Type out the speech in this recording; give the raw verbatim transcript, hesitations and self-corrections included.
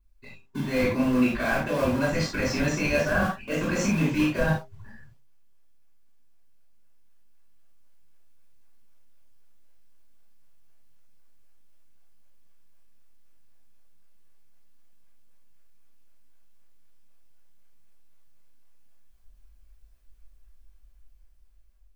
de comunicarte o algunas expresiones que digas, ah, ¿esto qué significa?